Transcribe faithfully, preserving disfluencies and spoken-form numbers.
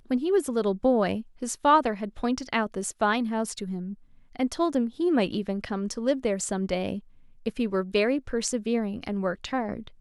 When he was a little boy, his father had pointed out this fine house to him, and told him he might even come to live there some day, if he were very persevering and worked hard.